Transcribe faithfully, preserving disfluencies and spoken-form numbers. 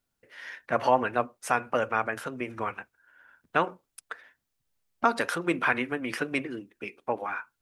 แต่พอเหมือนกับซันเปิดมาเป็นเครื่องบินก่อนอะแล้วนอกจากเครื่องบินพาณิชย์มันมีเครื่องบินอื่นอีกเปล่าวะ